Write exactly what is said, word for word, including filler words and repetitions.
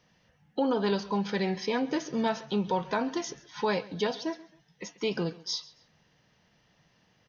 Uno de los conferenciantes más importantes fue Joseph Stiglitz.